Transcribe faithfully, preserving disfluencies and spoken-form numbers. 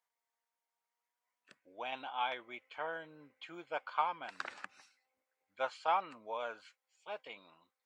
When I returned to the common, the sun was setting.